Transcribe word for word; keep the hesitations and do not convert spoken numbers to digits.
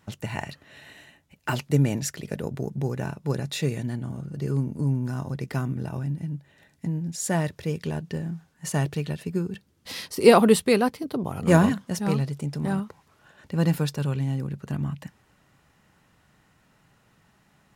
allt det här. Allt det mänskliga då, båda, båda könen och det unga och det gamla och en, en, en särpräglad, särpräglad figur. Så, ja, har du spelat Tinto Mara någon ja, gång? Ja, jag spelade ja. Tinto Mara. Ja. Det var den första rollen jag gjorde på Dramaten.